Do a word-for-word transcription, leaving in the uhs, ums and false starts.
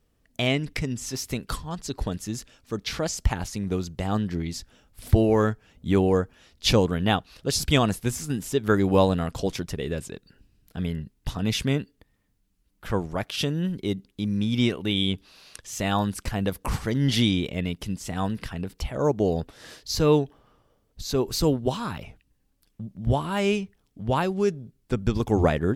and consistent consequences for trespassing those boundaries for your children. Now, let's just be honest. This doesn't sit very well in our culture today, does it? I mean, punishment, correction, it immediately sounds kind of cringy and it can sound kind of terrible. So, so, so why? Why, why would the biblical writer